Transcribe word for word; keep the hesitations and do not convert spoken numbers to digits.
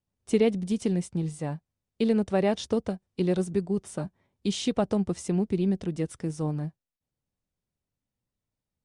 Терять бдительность нельзя. Или натворят что-то, или разбегутся. Ищи потом по всему периметру детской зоны.